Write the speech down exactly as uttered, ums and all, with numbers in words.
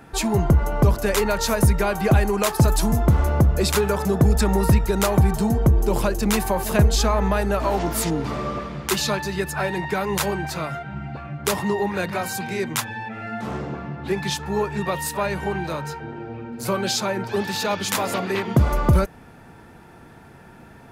Tune. Doch der Inhalt scheißegal wie ein Urlaubstattoo. Ich will doch nur gute Musik, genau wie du. Doch halte mir vor Fremdscham meine Augen zu. Ich schalte jetzt einen Gang runter, doch nur um mehr Gas zu geben. Linke Spur über zweihundert. Sonne scheint und ich habe Spaß am Leben.